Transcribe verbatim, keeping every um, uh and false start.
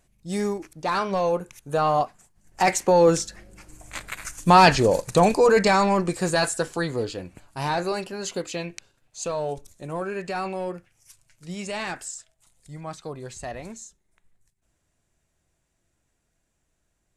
you download the exposed module. Don't go to download because that's the free version. I have the link in the description. So in order to download these apps, you must go to your settings.